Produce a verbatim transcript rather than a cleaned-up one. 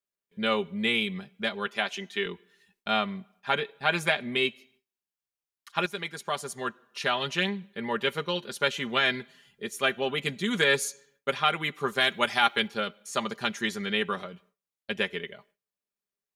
no name that we're attaching to. Um, how do, how does that make how does that make this process more challenging and more difficult, especially when it's like, well, we can do this, but how do we prevent what happened to some of the countries in the neighborhood a decade ago?